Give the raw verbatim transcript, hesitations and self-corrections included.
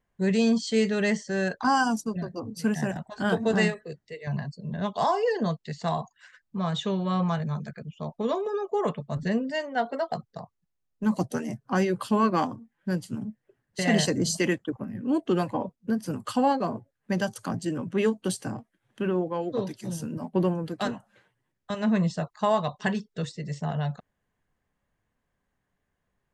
グリーンシードレスああ、そうそうそう。それそれ。みたいな、コストコうんうん。でよく売ってるようなやつね。なんか、ああいうのってさ、まあ、昭和生まれなんだけどさ、子供の頃とか全然なくなかった。なかったね。ああいう皮が、なんつうのシャリシで、ャリしてるっていうかね。もっとなんか、なんつうの皮が目立つ感じのブヨっとしたブドウが多かった気がそうそう。するな。子供の時あ、は。あんな風にさ、皮がパリッとしててさ、なんか